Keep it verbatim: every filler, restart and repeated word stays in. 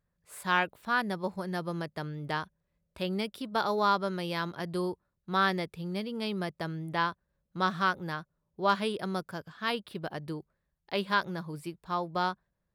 ꯁꯥꯔꯛ ꯐꯥꯅꯕ ꯍꯣꯠꯅꯕ ꯃꯇꯝꯗ ꯊꯦꯡꯅꯈꯤꯕ ꯑꯋꯥꯕ ꯃꯌꯥꯝ ꯑꯗꯨ ꯃꯥꯅ ꯊꯦꯡꯅꯔꯤꯉꯩ ꯃꯇꯝꯗ ꯃꯍꯥꯛꯅ ꯋꯥꯍꯩ ꯑꯃꯈꯛ ꯍꯥꯏꯈꯤꯕ ꯑꯗꯨ ꯑꯩꯍꯥꯛꯅ ꯍꯧꯖꯤꯛ ꯐꯥꯎꯕ